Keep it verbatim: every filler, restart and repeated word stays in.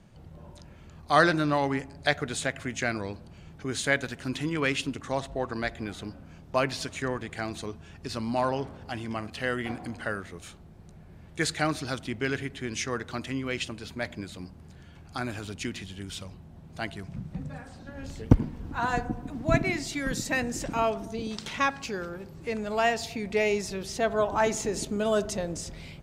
Ireland and Norway echoed the Secretary-General, who has said that the continuation of the cross-border mechanism by the Security Council is a moral and humanitarian imperative. This Council has the ability to ensure the continuation of this mechanism, and it has a duty to do so. Thank you. Ambassadors, uh, what is your sense of the capture in the last few days of several ISIS militants